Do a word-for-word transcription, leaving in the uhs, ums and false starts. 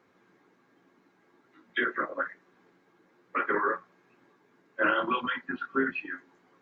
differently. But there were, and I will make this clear to you,